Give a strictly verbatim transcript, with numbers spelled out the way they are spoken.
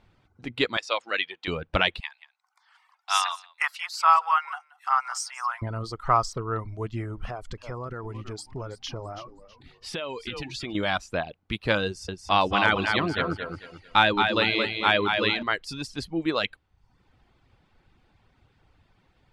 to get myself ready to do it, but I can. Um, if you saw one on the ceiling and it was across the room, would you have to kill it, or would you just let it chill out? So it's interesting you asked that, because uh, when, uh, I, was when younger, I was younger, I would I lay, lay, I would I lay would, in my. So this this movie like